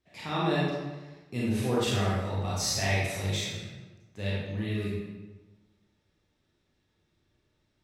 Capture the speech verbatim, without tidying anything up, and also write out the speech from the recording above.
comment in the Fortune article about stagflation that really